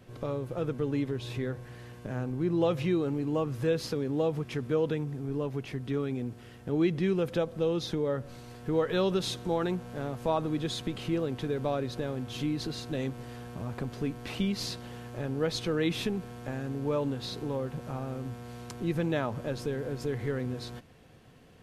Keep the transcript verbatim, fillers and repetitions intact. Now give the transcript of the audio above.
of other believers here. And we love you, and we love this, and we love what you're building, and we love what you're doing. And, and we do lift up those who are who are ill this morning. Uh, Father, we just speak healing to their bodies now in Jesus' name. Uh, complete peace and restoration and wellness, Lord, um, even now as they're as they're hearing this.